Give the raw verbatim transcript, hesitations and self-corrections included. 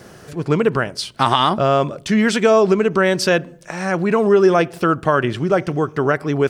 with limited brands. Uh-huh. Um, two years ago, limited brands said, ah, we don't really like third parties. We like to work directly with